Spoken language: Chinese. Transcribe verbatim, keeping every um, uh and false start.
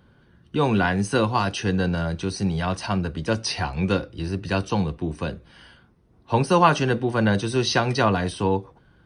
用蓝色画圈的呢，就是你要唱的比较强的，也是比较重的部分。红色画圈的部分呢，就是相较来说